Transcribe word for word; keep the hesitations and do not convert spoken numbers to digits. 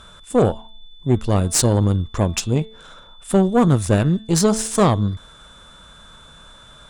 Four, replied Solomon promptly, for one of them is a thumb.